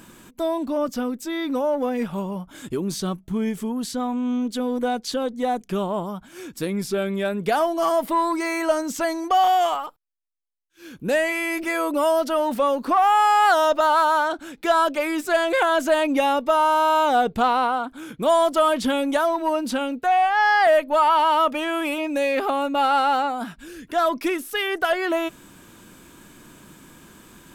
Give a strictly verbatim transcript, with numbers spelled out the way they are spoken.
當個就知我為何用十倍苦心做得出一個正常人，教我負議論成魔。你叫我做浮誇吧，加幾聲蝦聲也不怕。我在場有滿場的話，表演你看嘛，夠歇斯底里。